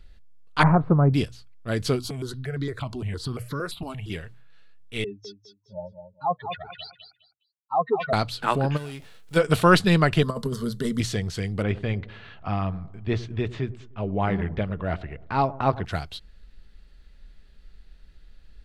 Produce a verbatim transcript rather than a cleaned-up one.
I have some ideas, right? So, so there's going to be a couple here. So the first one here is Alcatraps. Alcatraps, formerly the, the first name I came up with was Baby Sing Sing, but I think um, this this hits a wider demographic. Al- Alcatraps.